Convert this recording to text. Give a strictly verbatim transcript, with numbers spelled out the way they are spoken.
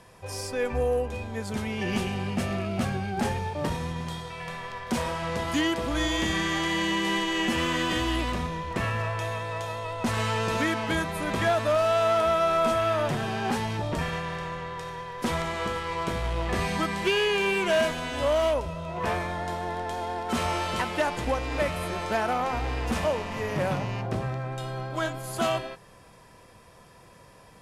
Same old misery, deeply, deep in together, repeat and flow, and that's what makes it better. Oh yeah, when some